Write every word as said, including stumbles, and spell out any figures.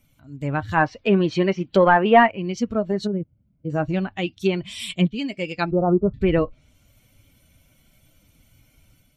de bajas emisiones y todavía en ese proceso de civilización hay quien entiende que hay que cambiar hábitos, pero